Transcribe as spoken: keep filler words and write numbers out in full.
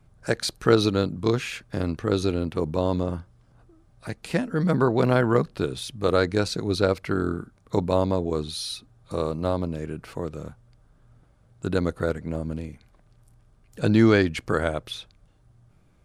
Ex-President Bush and President Obama, I can't remember when I wrote this, but I guess it was after Obama was uh, nominated for the, the Democratic nominee. A new age, perhaps.